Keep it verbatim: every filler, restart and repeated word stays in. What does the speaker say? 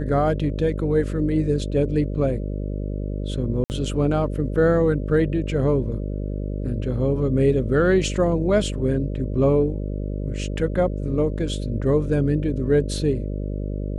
God to take away from me this deadly plague. So Moses went out from Pharaoh and prayed to Jehovah. And Jehovah made a very strong west wind to blow, which took up the locusts and drove them into the Red Sea.